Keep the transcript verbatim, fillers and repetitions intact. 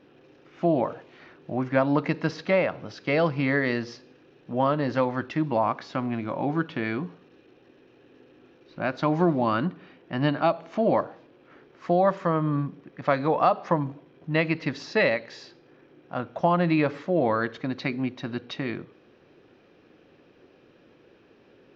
four. Well, we've got to look at the scale. The scale here is one is over two blocks, so I'm going to go over two. So that's over one, and then up four. Four from, if I go up from negative six, a quantity of four, it's going to take me to the two.